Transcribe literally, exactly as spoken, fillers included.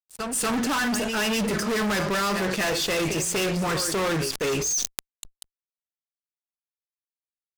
Sometimes I need to clear my browser cache to save more storage space.